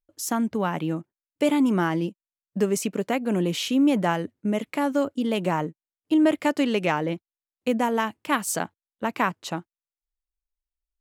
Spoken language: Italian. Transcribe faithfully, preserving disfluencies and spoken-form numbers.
santuario per animali, dove si proteggono le scimmie dal mercado ilegal, il mercato illegale, e dalla caza, la caccia.